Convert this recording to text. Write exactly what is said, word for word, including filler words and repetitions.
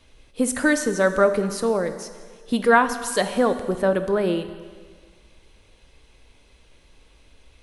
His curses are broken swords. He grasps a hilt without a blade.